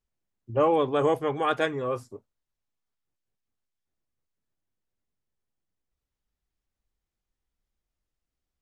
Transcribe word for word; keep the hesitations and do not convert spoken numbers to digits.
لا والله، هو في مجموعة تانية أصلا.